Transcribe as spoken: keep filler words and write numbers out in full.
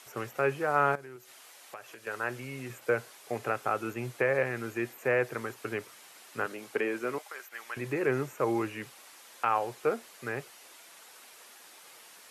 são estagiários, faixa de analista, contratados internos, etcétera. Mas, por exemplo, na minha empresa eu não conheço nenhuma liderança hoje alta, né?